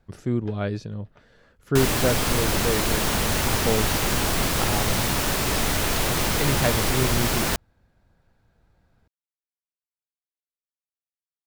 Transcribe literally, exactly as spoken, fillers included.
food wise, you know, fruits, vegetables, bacon, apples, um, any type of meat.